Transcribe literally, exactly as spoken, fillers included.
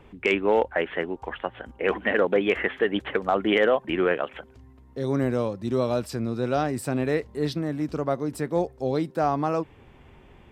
gehigo aizaigu kostatzen. Egunero behiek ezte ditzeun aldiero, diru egaltzen. Egunero dirua galtzen dutela, izan ere, esne litro bakoitzeko hogeita hamalau